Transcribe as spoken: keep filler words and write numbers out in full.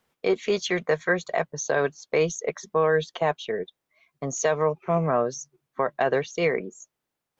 It featured the first episode, "Space Explorers Captured", and several promos for other series.